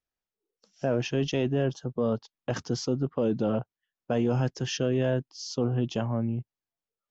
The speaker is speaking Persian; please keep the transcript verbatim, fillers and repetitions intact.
روش‌های جدید ارتباط، اقتصاد پایدار و یا حتی شاید صلح جهانی.